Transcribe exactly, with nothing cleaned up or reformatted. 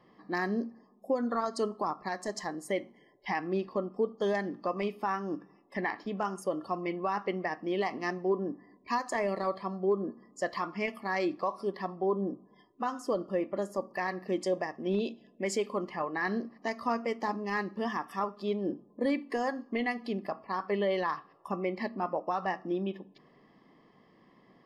นั้นควรรอจนกว่าพระจะฉันเสร็จแถมมีคนพูดเตือนก็ไม่ฟังขณะที่บางส่วนคอมเมนต์ว่าเป็นแบบนี้แหละงานบุญถ้าใจเราทำบุญจะทำให้ใครก็คือทำบุญบางส่วนเผยประสบการณ์เคยเจอแบบนี้ไม่ใช่คนแถวนั้นแต่คอยไปตามงานเพื่อหาข้าวกินรีบเกินไม่นั่งกินกับพระไปเลยล่ะคอมเมนต์ถัดมาบอกว่าแบบนี้มีทุก